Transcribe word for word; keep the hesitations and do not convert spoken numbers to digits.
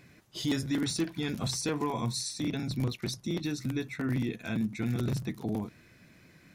He is the recipient of several of Sweden's most prestigious literary and journalistic awards.